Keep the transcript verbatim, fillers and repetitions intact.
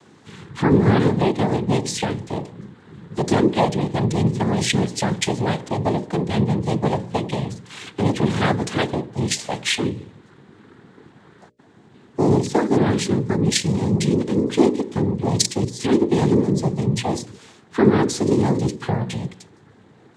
And it's like the template and the information is actually like the bulk and then the bulk again. And you have a type of instruction. All federation permission and to include and most of the elements of interest from absolutely project.